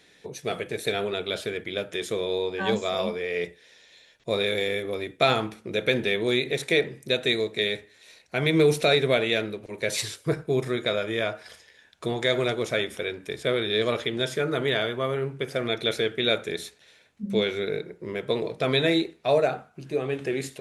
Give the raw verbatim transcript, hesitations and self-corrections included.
O si me apetece en alguna clase de pilates o de Ah, yoga o sí. de, o de body pump, depende. Voy, es que ya te digo que a mí me gusta ir variando porque así no me aburro y cada día como que hago una cosa diferente. ¿Sabes? Yo llego al gimnasio, anda, mira, hoy va a empezar una clase de pilates. Ujú. Pues eh, me pongo. También hay, ahora, últimamente he visto.